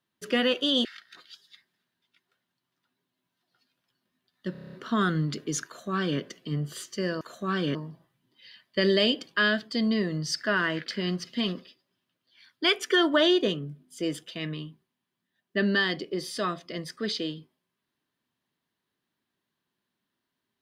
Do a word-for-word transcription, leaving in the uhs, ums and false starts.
Gotta eat. The pond is quiet and still, quiet. The late afternoon sky turns pink. Let's go wading, says Cammy. The mud is soft and squishy.